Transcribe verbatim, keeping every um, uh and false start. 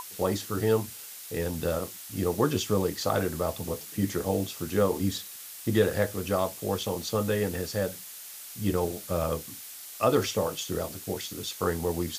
place for him. And, uh, you know, we're just really excited about the, what the future holds for Joe. He's He did a heck of a job for us on Sunday and has had, you know, uh, other starts throughout the course of the spring where we've